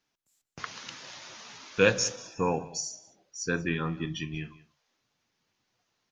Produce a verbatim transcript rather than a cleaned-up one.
"That's Thorpe's," said the young engineer.